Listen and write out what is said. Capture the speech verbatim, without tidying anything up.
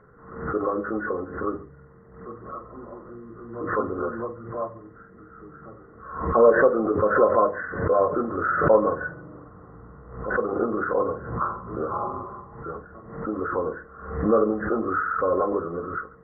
Für neunzehnhundertfünfundzwanzig drin. Ale potem do Warszawa war English honors. Potem English honors. Yeah. Yeah. English honors. Not means English language in English.